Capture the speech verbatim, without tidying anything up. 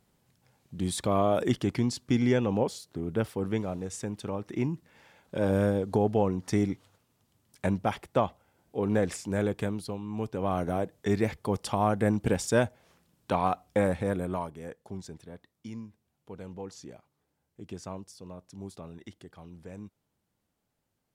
Du skal ikke kun spille gjennom oss, det får vingene sentralt inn. Uh, gå bollen til en back da, og Nelson eller hvem som måtte være der, rekke og ta den presset, da er hele laget konsentrert inn på den bollsiden. Ikke sant? Sånn at motstanderen ikke kan vende.